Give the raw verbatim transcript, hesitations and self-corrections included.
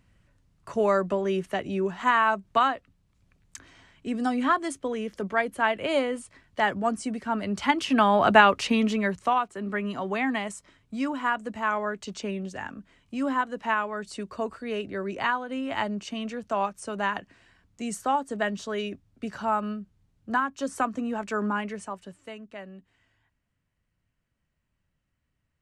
core belief that you have. But even though you have this belief, the bright side is that once you become intentional about changing your thoughts and bringing awareness, you have the power to change them. You have the power to co-create your reality and change your thoughts so that these thoughts eventually become not just something you have to remind yourself to think and